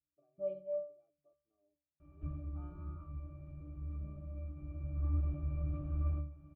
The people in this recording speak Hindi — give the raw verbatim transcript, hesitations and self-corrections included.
वही ना। हाँ।